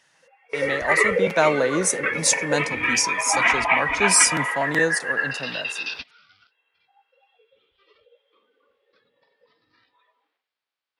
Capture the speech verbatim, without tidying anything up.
They may also be ballets and instrumental pieces, such as marches, sinfonias, or intermezzi.